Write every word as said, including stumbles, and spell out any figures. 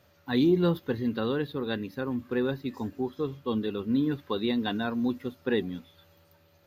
Allí los presentadores organizaron pruebas y concursos donde los niños podían ganar muchos premios.